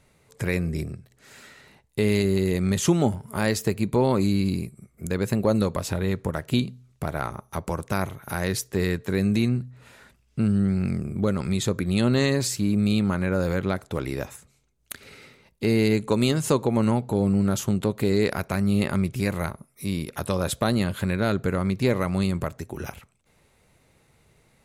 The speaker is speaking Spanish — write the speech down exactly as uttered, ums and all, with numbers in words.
Trending. Eh, me sumo a este equipo y de vez en cuando pasaré por aquí para aportar a este trending, mmm, bueno, mis opiniones y mi manera de ver la actualidad. Eh, comienzo, como no, con un asunto que atañe a mi tierra y a toda España en general, pero a mi tierra muy en particular.